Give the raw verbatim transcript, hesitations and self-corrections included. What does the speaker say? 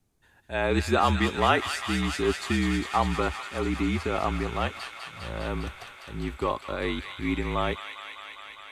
Uh, this is the ambient lights. These are two amber L E Ds, are ambient lights, um, and you've got a reading light